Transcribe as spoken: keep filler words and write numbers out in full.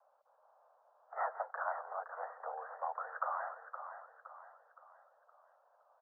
Had some kind of like a stolen smoker's car.